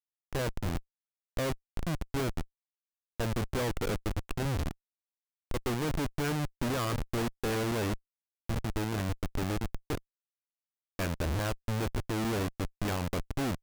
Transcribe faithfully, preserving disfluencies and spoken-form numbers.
captain of two rivers and the delta of the plain, but the river bends beyond Great Bear Lake into the winds of the Little Stick, and the half-mythical lake of Yamba Creek.